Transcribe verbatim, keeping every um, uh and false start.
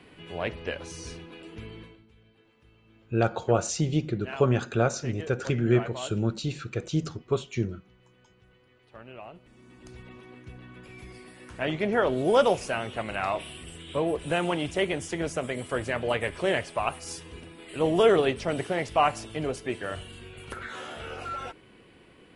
like this. La croix civique de première classe n'est attribuée pour ce motif qu'à titre posthume. Turn it on. Now you can hear a little sound coming out, but then when you take it and stick it to something, for example, like a Kleenex box, it'll literally turn the Kleenex box into a speaker.